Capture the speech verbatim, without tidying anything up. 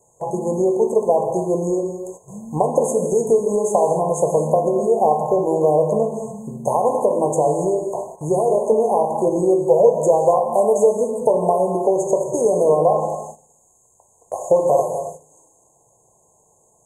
के लिए, पुत्र प्राप्ति के लिए, मंत्र सिद्धि के लिए, साधना में सफलता के लिए आपको मूंगा रत्न धारण करना चाहिए। यह रत्न आपके लिए बहुत ज्यादा एनर्जेटिक और माइंड को शक्ति देने वाला होता है।